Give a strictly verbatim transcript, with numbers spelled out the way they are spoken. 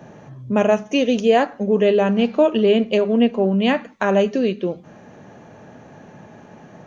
Marrazkigileak gure laneko lehen eguneko uneak alaitu ditu.